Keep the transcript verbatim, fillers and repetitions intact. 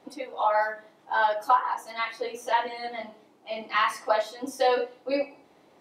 to our uh, class and actually sat in and, and asked questions. So we